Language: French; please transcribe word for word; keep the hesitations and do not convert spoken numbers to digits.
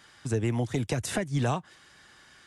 Vous avez montré le cas de Fadila.